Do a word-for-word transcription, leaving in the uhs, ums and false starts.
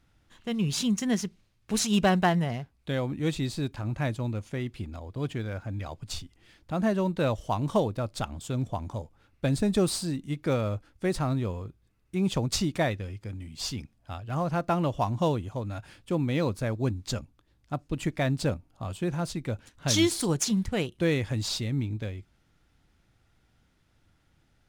那女性真的是不是一般般呢？对，我们尤其是唐太宗的妃嫔呢，我都觉得很了不起。唐太宗的皇后叫长孙皇后，本身就是一个非常有英雄气概的一个女性啊。然后她当了皇后以后呢，就没有再问政，她不去干政啊，所以她是一个很知所进退，对，很贤明的一个。